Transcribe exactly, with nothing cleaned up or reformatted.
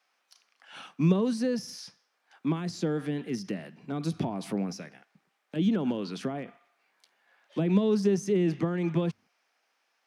Moses, my servant, is dead. Now just pause for one second. Now you know Moses, right? Like Moses is burning bush.